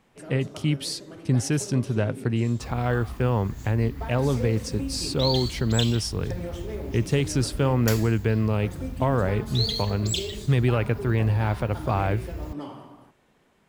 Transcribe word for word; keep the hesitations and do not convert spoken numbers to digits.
It keeps consistent to that for the entire film, and it elevates it so tremendously. It takes this film that would have been like, all right, fun, maybe like a three and a half out of five,